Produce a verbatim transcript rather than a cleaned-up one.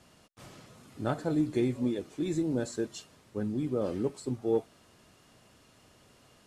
Natalie gave me a pleasing message when we were in Luxembourg.